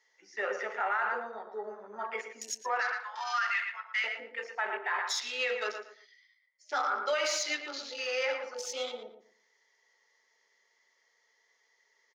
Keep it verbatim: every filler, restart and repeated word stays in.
se eu, se eu falar de, um, de uma pesquisa exploratória, com técnicas qualitativas, são dois tipos de erros, assim,